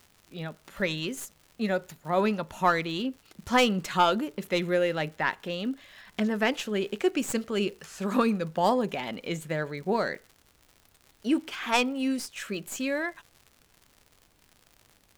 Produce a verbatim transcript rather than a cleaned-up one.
you know, praise, you know, throwing a party, playing tug if they really like that game. And eventually it could be simply throwing the ball again is their reward. You can use treats here.